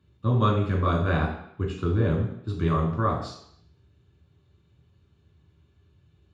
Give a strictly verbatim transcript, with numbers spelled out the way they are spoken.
No money can buy that which to them is beyond price.